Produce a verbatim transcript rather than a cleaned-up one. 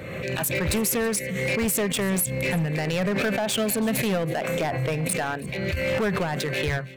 as producers, researchers, and the many other professionals in the field that get things done. We're glad you're here.